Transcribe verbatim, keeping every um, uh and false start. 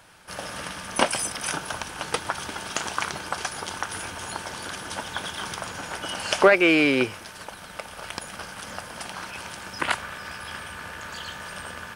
Scraggy.